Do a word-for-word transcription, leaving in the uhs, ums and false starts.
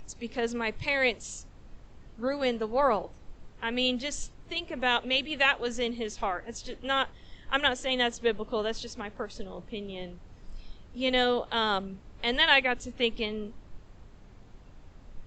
It's because my parents ruined the world. I mean, just think about, maybe that was in his heart. It's just not, I'm not saying that's biblical, that's just my personal opinion. You know, um, and then I got to thinking,